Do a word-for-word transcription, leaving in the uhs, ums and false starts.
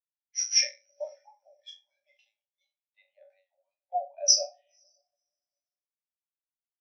social og økonomisk udvikling i den her periode, hvor altså